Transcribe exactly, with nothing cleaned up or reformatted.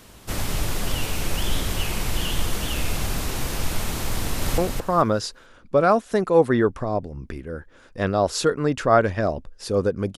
Won't promise, but I'll think over your problem, Peter, and I'll certainly try to help so that McGee